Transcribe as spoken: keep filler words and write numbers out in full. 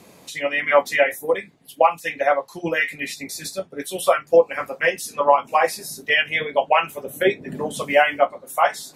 On the M L T A forty, it's one thing to have a cool air conditioning system, but it's also important to have the vents in the right places. So down here we've got one for the feet that can also be aimed up at the face.